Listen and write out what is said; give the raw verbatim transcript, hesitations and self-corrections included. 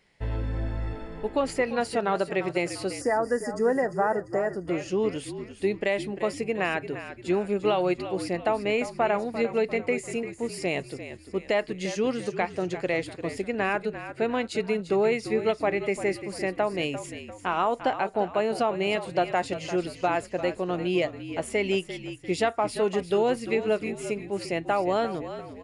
O Conselho Nacional da Previdência Social decidiu elevar o teto dos juros do empréstimo consignado de um vírgula oito por cento ao mês para um vírgula oitenta e cinco por cento. O teto de juros do cartão de crédito consignado foi mantido em dois vírgula quarenta e seis por cento ao mês. A alta acompanha os aumentos da taxa de juros básica da economia, a Selic, que já passou de doze vírgula vinte e cinco por cento ao ano